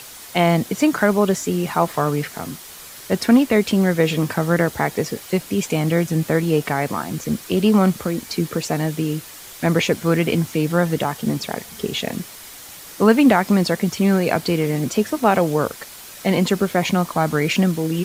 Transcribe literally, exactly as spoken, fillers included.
and it's incredible to see how far we've come. The twenty thirteen revision covered our practice with fifty standards and thirty-eight guidelines, and eighty-one point two percent of the membership voted in favor of the document's ratification. The living documents are continually updated, and it takes a lot of work and interprofessional collaboration and belief